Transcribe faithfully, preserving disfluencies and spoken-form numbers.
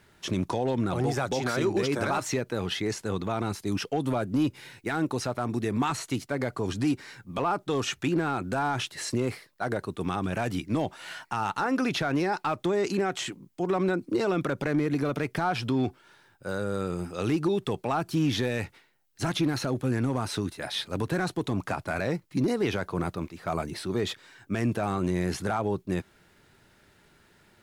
kolom na Oni Boxing Day dvadsiateho šiesteho dvanásteho už o dva dní. Janko sa tam bude mastiť tak ako vždy. Blato, špina, dážď, sneh, tak ako to máme radi. No a Angličania, a to je ináč podľa mňa nie len pre Premier League, ale pre každú e, ligu to platí, že začína sa úplne nová súťaž. Lebo teraz po tom Katare, ty nevieš, ako na tom tí chalani sú, vieš, mentálne, zdravotne.